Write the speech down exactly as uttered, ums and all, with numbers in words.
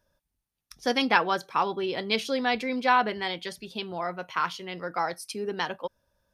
So I think that was probably initially my dream job, and then it just became more of a passion in regards to the medical.